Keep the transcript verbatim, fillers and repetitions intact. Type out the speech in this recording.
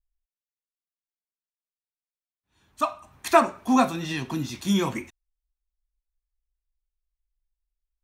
さあ、来たるくがつにじゅうくにち金曜日。